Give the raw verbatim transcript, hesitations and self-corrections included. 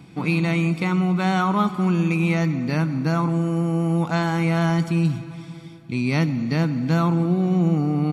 إليك مبارك ليدبروا آياته ليدبروا